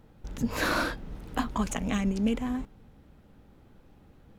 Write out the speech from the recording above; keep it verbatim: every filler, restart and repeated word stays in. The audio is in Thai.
ออกจากงานนี้ไม่ได้